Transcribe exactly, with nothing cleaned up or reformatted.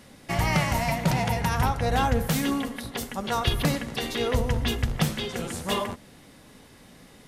And how could I refuse? I'm not fit to choose.